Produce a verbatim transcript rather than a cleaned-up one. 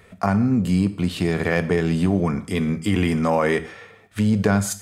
angebliche Rebellion in Illinois, wie das